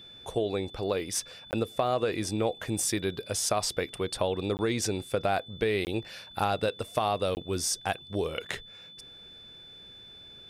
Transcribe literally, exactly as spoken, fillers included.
calling police, and the father is not considered a suspect, we're told, and the reason for that being uh, that the father was at work.